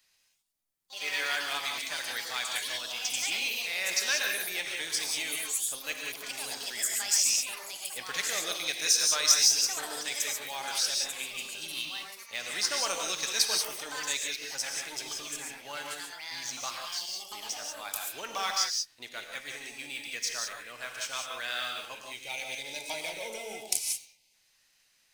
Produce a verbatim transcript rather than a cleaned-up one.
Hey there, I'm Robbie with Category five Technology T V, and tonight I'm going to be introducing you to liquid cooling for your P C. In particular, I'm looking at this device. This is the Thermaltake BigWater seven eighty E, and the reason I wanted to look at this one from Thermaltake is because everything's included in one easy box. You just have to buy that one box, and you've got everything that you need to get started. You don't have to shop around and hope you've got everything and then find out, oh no,